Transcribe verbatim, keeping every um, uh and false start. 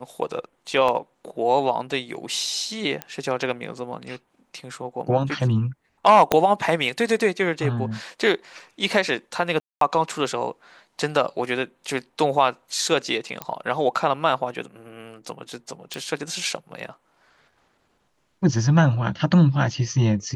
火的叫《国王的游戏》，是叫这个名字吗？你有听说过国吗？就王排名，哦，《国王排名》，对对对，就是这部。嗯，就是一开始他那个动画刚出的时候，真的我觉得就是动画设计也挺好。然后我看了漫画，觉得嗯，怎么这怎么这设计的是什么呀？不只是漫画，它动画其实也只